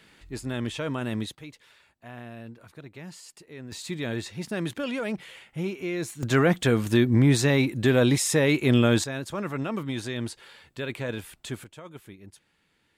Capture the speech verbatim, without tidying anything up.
It's the Naomi Show. My name is Pete, and I've got a guest in the studios. His name is Bill Ewing. He is the director of the Musée de la Lycée in Lausanne. It's one of a number of museums dedicated to photography. It's